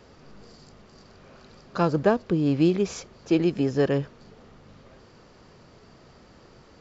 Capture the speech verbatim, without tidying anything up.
когда появились телевизоры